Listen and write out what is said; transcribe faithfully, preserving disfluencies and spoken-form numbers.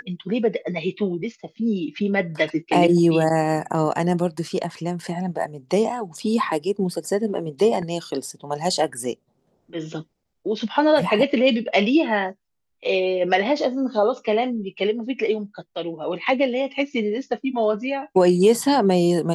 أنتم ليه بد نهيتوه؟ لسه في في مادة تتكلموا أيوه فيها. اه أنا برضو في أفلام فعلا بقى متضايقة، وفي حاجات مسلسلات بقى متضايقة إن هي خلصت وملهاش أجزاء. بالضبط. وسبحان الله دي حق. الحاجات اللي هي بيبقى ليها آآ ما لهاش أساسًا خلاص كلام بيتكلموا فيه تلاقيهم كتّروها، والحاجة اللي هي تحسّي إن لسه في مواضيع كويسة ما ي... ما